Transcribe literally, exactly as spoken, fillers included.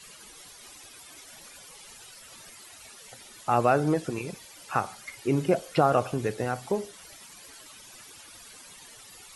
आवाज में सुनिए। हाँ, इनके चार ऑप्शन देते हैं आपको।